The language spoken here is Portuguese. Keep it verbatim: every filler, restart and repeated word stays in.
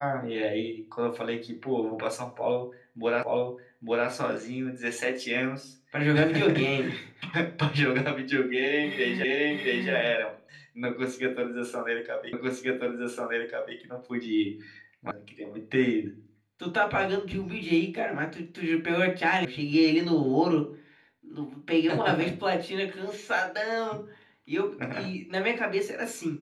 Ah, e aí, quando eu falei que, pô, eu vou pra São Paulo, morar, Paulo, morar sozinho, dezessete anos, Pra jogar videogame. pra jogar videogame, aí já, aí já era, mano. Não consegui atualização dele, acabei. Não consegui atualização dele, acabei que não pude ir. Mas eu queria muito ter ido. Tu tá pagando de humilde aí, cara, mas tu, tu já pegou a challenge. Eu cheguei ali no ouro, no- peguei uma vez platina cansadão. E eu, e na minha cabeça era assim.